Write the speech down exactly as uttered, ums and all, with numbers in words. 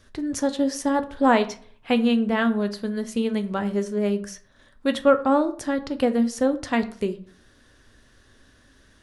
in such a sad plight, hanging downwards from the ceiling by his legs, which were all tied together so tightly